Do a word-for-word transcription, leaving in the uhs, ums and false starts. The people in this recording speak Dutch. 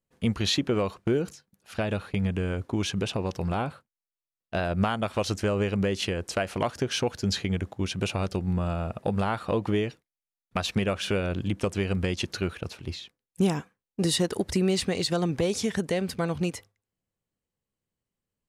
in principe wel gebeurd. Vrijdag gingen de koersen best wel wat omlaag. Uh, maandag was het wel weer een beetje twijfelachtig. 's Ochtends gingen de koersen best wel hard om, uh, omlaag ook weer. Maar 's middags uh, liep dat weer een beetje terug, dat verlies. Ja, dus het optimisme is wel een beetje gedempt, maar nog niet